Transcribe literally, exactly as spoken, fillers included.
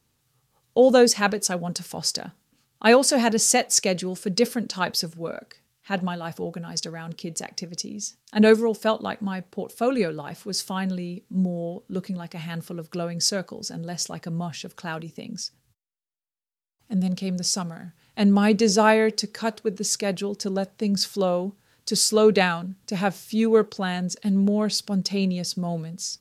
All those habits I want to foster. I also had a set schedule for different types of work, had my life organised around kids' activities, and overall felt like my portfolio life was finally more looking like a handful of glowing circles and less like a mush of cloudy things. And then came the summer, and my desire to cut with the schedule, to let things flow, to slow down, to have fewer plans and more spontaneous moments.